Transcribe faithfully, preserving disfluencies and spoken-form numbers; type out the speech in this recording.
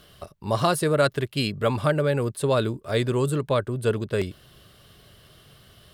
మహాశివరాత్రికి బ్రహ్మాండమైన ఉత్సవాలు ఐదు రోజుల పాటు జరుగుతాయి.